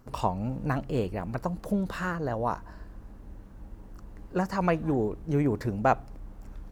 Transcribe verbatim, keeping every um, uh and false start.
ของนางเอกอะมันต้องพุ่งพลาดแล้วอะแล้วทำไมอยู่อยู่ถึงแบบ